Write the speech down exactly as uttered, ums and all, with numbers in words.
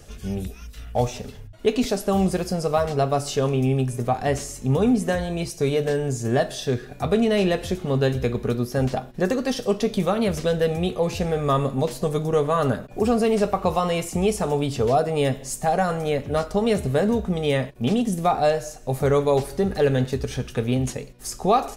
Mi osiem. Jakiś czas temu zrecenzowałem dla Was Xiaomi Mi Mix dwa S i moim zdaniem jest to jeden z lepszych, aby nie najlepszych modeli tego producenta. Dlatego też oczekiwania względem Mi osiem mam mocno wygórowane. Urządzenie zapakowane jest niesamowicie ładnie, starannie, natomiast według mnie Mi Mix dwa S oferował w tym elemencie troszeczkę więcej. W skład